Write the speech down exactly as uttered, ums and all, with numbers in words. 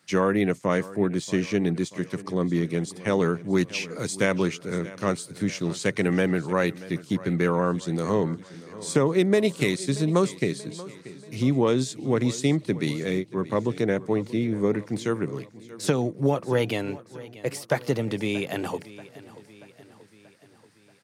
majority in a five four decision in District of Columbia against Heller, which established a constitutional Second Amendment right to keep and bear arms in the home. So in many cases, in most cases, he was what he seemed to be, a Republican appointee who voted conservatively. So what Reagan expected him to be and hoped